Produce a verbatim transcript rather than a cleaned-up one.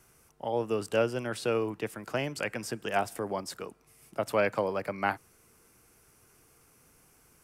all of those dozen or so different claims, I can simply ask for one scope. That's why I call it like a macro.